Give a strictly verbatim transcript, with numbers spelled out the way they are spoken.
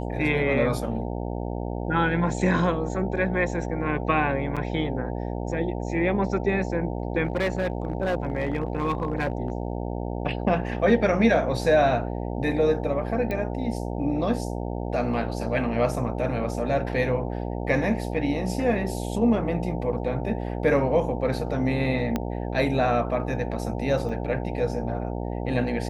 Sí, Sí, con razón. no, demasiado. Son tres meses que no me pagan, imagina. O sea, y- si digamos tú tienes tu, em- tu empresa, contrátame, yo trabajo gratis. Oye, pero mira, o sea, de lo del trabajar gratis no es tan mal. O sea, bueno, me vas a matar, me vas a hablar, pero ganar experiencia es sumamente importante. Pero ojo, por eso también hay la parte de pasantías o de prácticas en la, en la universidad.